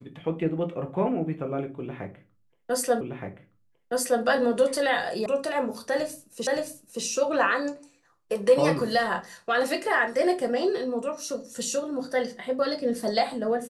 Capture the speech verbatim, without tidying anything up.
بتحط يا دوبك ارقام وبيطلع لك كل حاجه. اصلا كل حاجه. اصلا بقى الموضوع طلع يعني الموضوع طلع مختلف في مختلف في الشغل عن الدنيا خالص. كلها. وعلى فكرة عندنا كمان الموضوع في الشغل في الشغل مختلف. احب اقول لك ان الفلاح اللي هو